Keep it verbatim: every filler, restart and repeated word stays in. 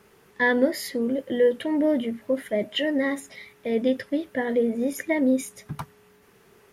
À Mossoul, le tombeau du prophète Jonas est détruit par les islamistes.